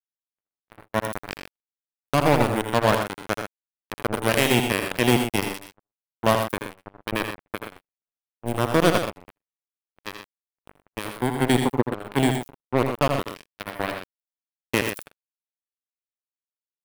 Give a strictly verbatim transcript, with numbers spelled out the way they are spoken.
Samoin on nyt havaittu, että tämä eliittien lasten menettely, niin on todella ylisukupuolinen